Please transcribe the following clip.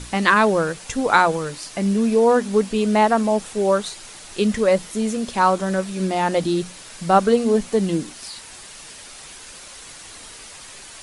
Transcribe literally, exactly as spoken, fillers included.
an hour, two hours, and New York would be metamorphosed into a seething cauldron of humanity, bubbling with the news.